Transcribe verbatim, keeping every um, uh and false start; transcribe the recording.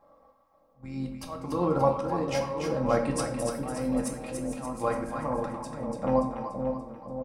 we talked a little bit about the intro and like it's like it's like it's like like the